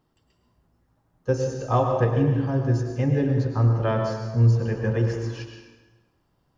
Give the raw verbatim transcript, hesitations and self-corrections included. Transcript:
Das ist auch der Inhalt des Änderungsantrags unserer Berichterstatterin.